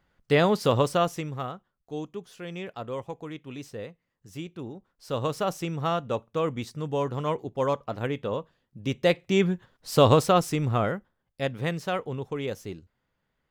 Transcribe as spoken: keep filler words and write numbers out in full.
তেওঁ সহসা সিম্হা কৌতুক শ্ৰেণীৰ আদৰ্শ কৰি তুলিছে, যিটো সহসা সিম্হা ড০ বিষ্ণুবৰ্ধণৰ ওপৰত আধাৰিত ডিটেকটিভ সহসা সিম্হাৰ এডভেঞ্চাৰ অনুসৰি আছিল।